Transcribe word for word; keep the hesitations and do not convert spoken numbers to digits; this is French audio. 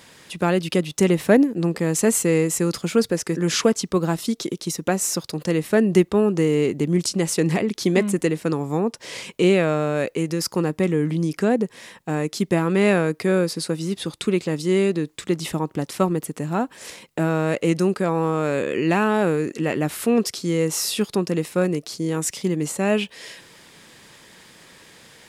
Tu parlais du cas du téléphone, donc euh, ça c'est, c'est autre chose parce que le choix typographique qui se passe sur ton téléphone dépend des, des multinationales qui mettent mmh. ces téléphones en vente et, euh, et de ce qu'on appelle l'Unicode euh, qui permet euh, que ce soit visible sur tous les claviers, de toutes les différentes plateformes, et cetera. Euh, et donc euh, là, euh, la, la fonte qui est sur ton téléphone et qui inscrit les messages,